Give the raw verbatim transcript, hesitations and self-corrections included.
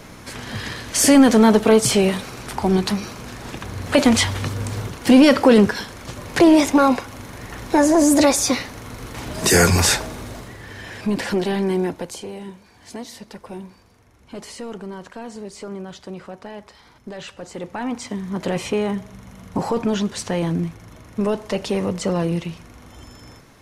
Сын, это надо пройти в комнату. Пойдемте. Привет, Коленька. Привет, мам. Здрасте. Диагноз? Митохондриальная миопатия. Знаете, что это такое? Это все органы отказывают, сил ни на что не хватает. Дальше потеря памяти, атрофия. Уход нужен постоянный. Вот такие вот дела, Юрий.